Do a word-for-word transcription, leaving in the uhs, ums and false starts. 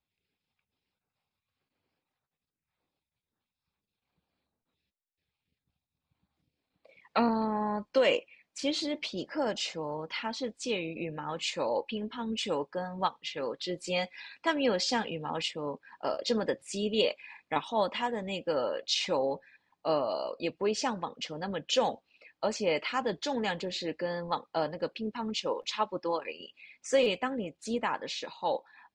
嗯，对，其实匹克球它是介于羽毛球、乒乓球跟网球之间，它没有像羽毛球呃这么的激烈，然后它的那个球呃也不会像网球那么重，而且它的重量就是跟网呃那个乒乓球差不多而已，所以当你击打的时候。